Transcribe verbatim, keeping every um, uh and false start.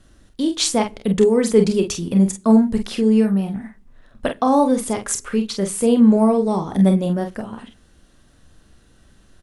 Each sect adores the deity in its own peculiar manner, but all the sects preach the same moral law in the name of God.